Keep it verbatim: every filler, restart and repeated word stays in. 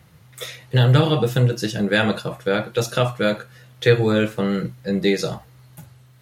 In Andorra befindet sich ein Wärmekraftwerk, das Kraftwerk Teruel von Endesa.